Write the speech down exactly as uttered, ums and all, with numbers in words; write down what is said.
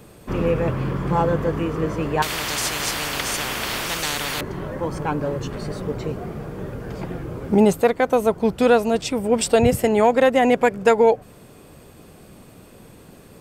Lijeve vlada da izrazi javno da se извини за на народот по скандалот што се случи. Министерката за култура значи воопшто не се ни огради, а не пак да го